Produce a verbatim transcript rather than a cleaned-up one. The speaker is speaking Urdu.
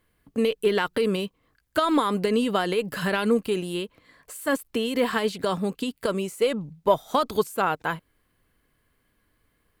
اپنے علاقے میں کم آمدنی والے گھرانوں کے لیے سستی رہائش گاہوں کی کمی سے بہت غصہ آتا ہے۔